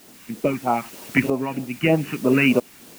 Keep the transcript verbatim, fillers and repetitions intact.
in both halves before Robins again took the lead.